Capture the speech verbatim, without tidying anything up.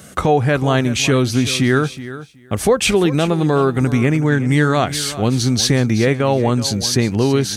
co-headlining shows this year. Unfortunately, none of them are going to be anywhere near us. One's in San Diego, one's in Saint Louis,